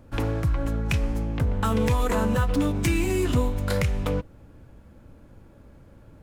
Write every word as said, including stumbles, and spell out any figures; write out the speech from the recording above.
Ang oranap no ilok